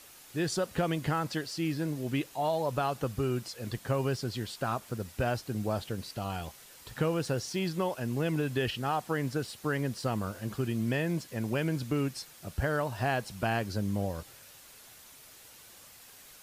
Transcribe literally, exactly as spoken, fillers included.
This upcoming concert season will be all about the boots, and Tecovas is your stop for the best in Western style. Tecovas has seasonal and limited edition offerings this spring and summer, including men's and women's boots, apparel, hats, bags, and more.